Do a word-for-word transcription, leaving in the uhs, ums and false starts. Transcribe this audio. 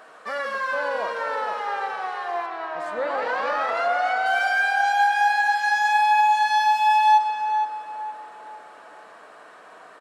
heard before. It's really good.